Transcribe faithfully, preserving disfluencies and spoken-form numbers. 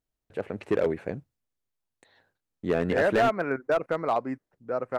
افلام كتير قوي، فاهم؟ يعني هي افلام. بيعمل بيعرف يعمل عبيط، بيعرف